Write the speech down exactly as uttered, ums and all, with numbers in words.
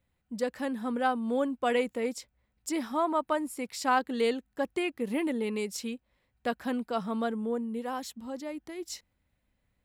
जखन हमरा मोन पड़ैत अछि जे हम अपन शिक्षाक लेल कतेक ऋण लेने छी तखन कऽ हमर मोन निराश भऽ जाइत अछि।